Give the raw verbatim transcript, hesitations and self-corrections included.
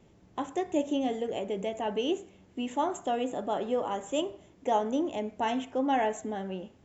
after taking a look at the database we found stories about Yeo Ah Seng Gao Ning and Punch Coomaraswamy